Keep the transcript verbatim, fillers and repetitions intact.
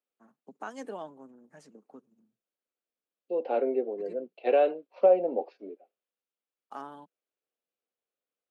아, 뭐 빵에 들어간 거는 사실 없거든요. 또 다른 게 뭐냐면 계란 프라이는 먹습니다. 아.